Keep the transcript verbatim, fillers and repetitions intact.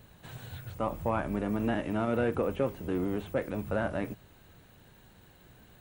start fighting with them and that, you know. They've got a job to do. We respect them for that. They